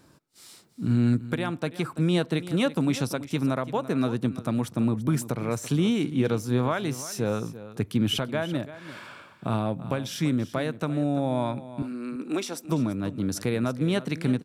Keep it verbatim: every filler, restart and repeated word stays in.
Прям таких метрик нету. Мы сейчас активно работаем над этим, потому что мы быстро росли и развивались такими шагами большими. Поэтому мы сейчас думаем над ними, скорее над метриками.